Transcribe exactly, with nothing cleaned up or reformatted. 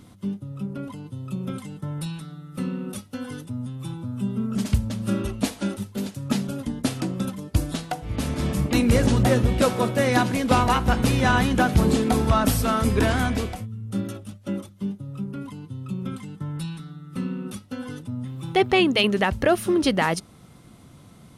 Nem mesmo o dedo que eu cortei abrindo a lata e ainda continua sangrando. Dependendo da profundidade